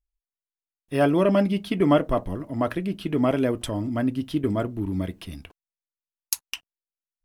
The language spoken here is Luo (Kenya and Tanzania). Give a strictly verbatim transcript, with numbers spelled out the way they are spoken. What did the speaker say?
E alwora man gi kido mar purple omakre gi kido mar lew tong' man gi kido mar buru mar kendo.